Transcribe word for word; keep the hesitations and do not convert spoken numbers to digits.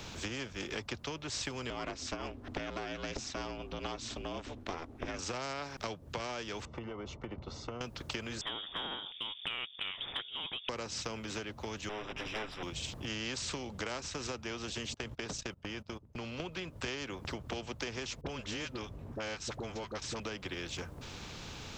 vive é que todos se unem em oração pela eleição do nosso novo Papa. Rezar ao Pai, ao Filho e ao Espírito Santo que nos coração misericordioso de Jesus. E isso, graças a Deus, a gente tem percebido no mundo inteiro que o povo tem respondido a essa convocação da igreja.